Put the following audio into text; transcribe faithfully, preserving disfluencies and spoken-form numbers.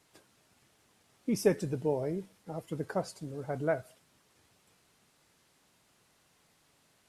he said to the boy after the customer had left.